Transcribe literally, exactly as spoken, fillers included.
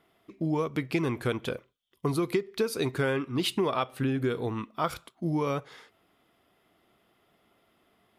Uhr beginnen könnte. Und so gibt es in Köln nicht nur Abflüge um acht Uhr,